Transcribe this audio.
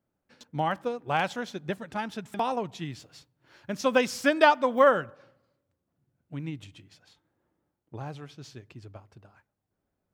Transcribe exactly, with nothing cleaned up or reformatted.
Martha, Lazarus at different times had followed Jesus. And so they send out the word, we need you, Jesus. Lazarus is sick. He's about to die.